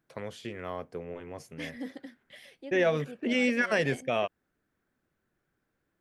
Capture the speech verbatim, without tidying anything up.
楽しいなって思いますね。よで、いや、不思くできてま議じゃないですすよね。か。